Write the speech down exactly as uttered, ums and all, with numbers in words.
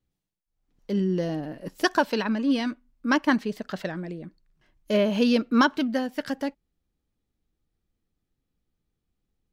الثقة في العملية ما كان في ثقة في العملية. هي ما بتبدأ ثقتك